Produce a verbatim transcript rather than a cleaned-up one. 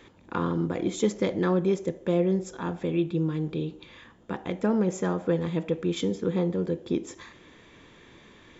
um, but it's just that nowadays the parents are very demanding. But I tell myself when I have the patience to handle the kids,